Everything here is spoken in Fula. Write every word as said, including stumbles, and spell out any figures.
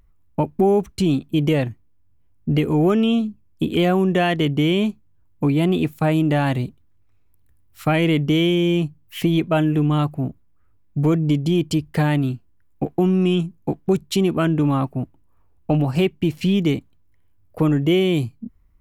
o ɓofti e nder nde o woni e ewndade nde o yani e fayndare. Fayre nde fiyi ɓandu maako, boddi di tikkani. O ummi o ɓuccini ɓandu maako, omo heppi fiide, kono nde